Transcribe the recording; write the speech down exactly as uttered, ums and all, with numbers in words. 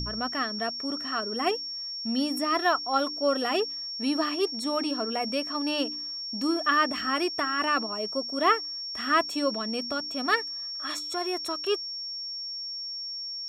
धर्मका हाम्रा पुर्खाहरूलाई मिजार र अल्कोरलाई विवाहित जोडीहरूलाई देखाउने द्विआधारी तारा भएको कुरा थाहा थियो भन्ने तथ्यमा आश्चर्यचकित।